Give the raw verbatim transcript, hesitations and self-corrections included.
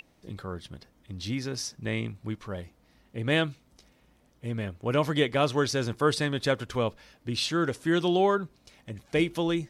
encouragement. In Jesus' name we pray. Amen. Amen. Well, don't forget, God's word says in First Samuel chapter twelve, be sure to fear the Lord and faithfully